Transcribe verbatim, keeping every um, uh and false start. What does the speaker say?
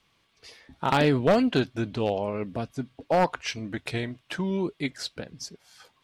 I wanted the doll, but the auction became too expensive.